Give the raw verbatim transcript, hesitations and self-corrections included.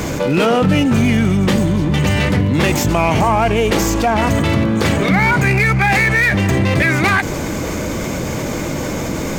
Loving you makes my heartache stop. Loving you, baby, is like